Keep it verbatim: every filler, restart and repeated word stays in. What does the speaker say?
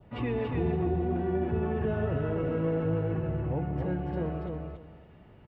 却不染红尘中